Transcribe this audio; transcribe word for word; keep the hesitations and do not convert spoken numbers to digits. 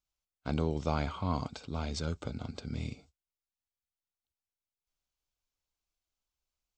and all thy heart lies open unto me.